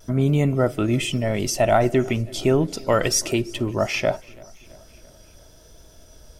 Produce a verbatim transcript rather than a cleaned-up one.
Armenian revolutionaries had either been killed or escaped to Russia.